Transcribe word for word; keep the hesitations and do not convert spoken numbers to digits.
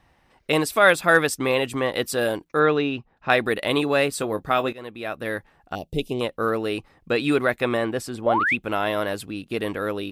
And as far as harvest management, it's an early hybrid anyway, so we're probably going to be out there uh, picking it early. But you would recommend this is one to keep an eye on as we get into early